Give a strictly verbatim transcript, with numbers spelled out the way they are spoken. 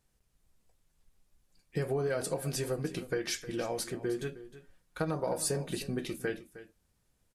Er wurde als offensiver Mittelfeldspieler ausgebildet, kann aber auf sämtlichen Mittelfeld